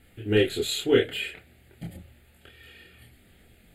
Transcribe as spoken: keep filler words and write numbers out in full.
it makes a switch.